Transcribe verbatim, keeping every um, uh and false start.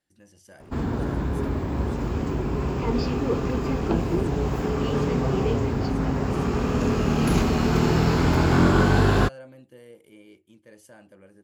es necesario. Verdaderamente eh, interesante hablar de